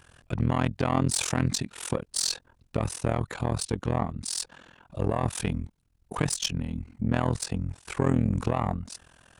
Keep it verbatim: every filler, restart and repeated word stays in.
At my dance-frantic foot doth thou cast a glance, a laughing, questioning, melting, thrown glance,